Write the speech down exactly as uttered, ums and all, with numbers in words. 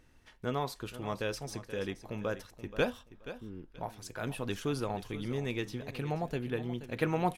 Non, non, ce que je trouve intéressant, c'est que t'es allé combattre tes peurs. Bon, enfin, c'est quand même sur des choses, entre guillemets, négatives. À quel moment t'as vu la limite ? À quel moment